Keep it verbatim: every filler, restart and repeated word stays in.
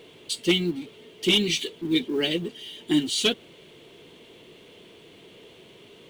tinged, tinged with red, and such